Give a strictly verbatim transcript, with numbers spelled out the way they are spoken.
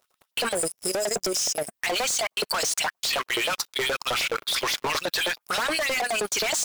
И мы, его ведущие, Олеся и Костя. Всем привет, привет, наши слушатели. Можно теле? Вам, наверное, интересно,